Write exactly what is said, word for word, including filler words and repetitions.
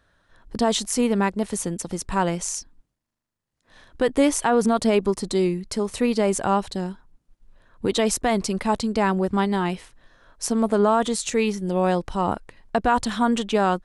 that I should see the magnificence of his palace. But this I was not able to do till three days after, which I spent in cutting down with my knife some of the largest trees in the royal park, about a hundred yards